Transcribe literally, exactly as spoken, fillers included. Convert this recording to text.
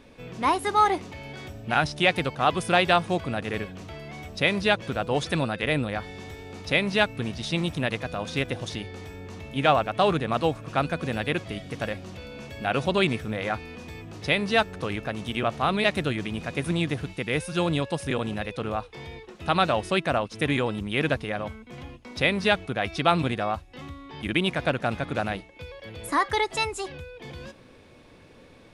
ナイスボール。軟式やけどカーブスライダーフォーク投げれる。チェンジアップがどうしても投げれんのや。チェンジアップに自信にき投げ方教えてほしい。井川がタオルで窓を拭く感覚で投げるって言ってたで。なるほど、意味不明や。チェンジアップというか握りはパームやけど指にかけずに腕振ってベース上に落とすように投げとるわ。球が遅いから落ちてるように見えるだけやろ。チェンジアップが一番無理だわ。指にかかる感覚がない。サークルチェンジ。